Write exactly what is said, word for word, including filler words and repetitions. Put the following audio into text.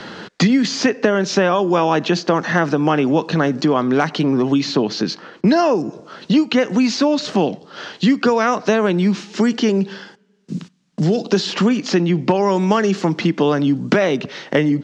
Do you sit there and say, oh, well, I just don't have the money. What can I do? I'm lacking the resources. No, you get resourceful. You go out there and you freaking walk the streets and you borrow money from people and you beg and you